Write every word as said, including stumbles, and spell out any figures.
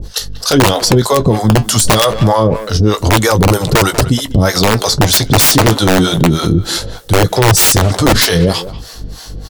Très bien. Vous savez quoi, quand vous dites tout ça, moi, je regarde en même temps le prix, par exemple, parce que je sais que le sirop de, de, de la Conce, c'est un peu cher.